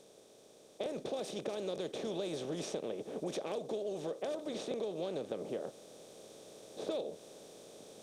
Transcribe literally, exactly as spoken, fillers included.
And plus, he got another two lays recently, which I'll go over every single one of them here. So,